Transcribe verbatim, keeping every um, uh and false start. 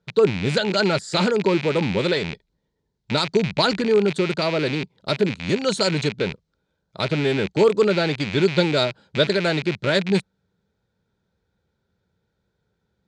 తో నిజంగా నా సహనం కోల్పోవడం మొదలైంది. నాకు బాల్కనీ ఉన్న చోటు కావాలని అతనికి ఎన్నోసార్లు చెప్పాను, అతను నేను కోరుకున్న దానికి విరుద్ధంగా వెతకడానికి ప్రయత్ని